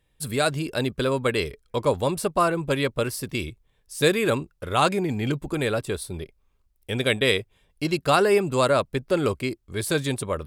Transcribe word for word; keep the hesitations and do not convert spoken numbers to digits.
వ్యాధి అని పిలువబడే ఒక వంశపారంపర్య పరిస్థితి శరీరం రాగిని నిలుపుకునేలా చేస్తుంది, ఎందుకంటే ఇది కాలేయం ద్వారా పిత్తంలోకి విసర్జించబడదు.